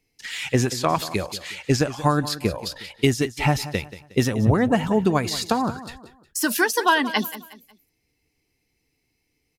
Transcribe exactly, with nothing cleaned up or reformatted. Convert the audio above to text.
Is it soft skills? Is it hard skills? Is it testing? Is it where the hell do I start? So first of all, I